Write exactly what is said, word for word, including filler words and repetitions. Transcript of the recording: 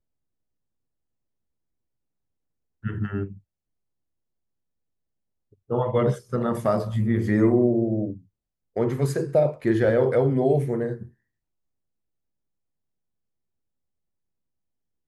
Uhum. Então agora você está na fase de viver o onde você está, porque já é, o- é o novo, né?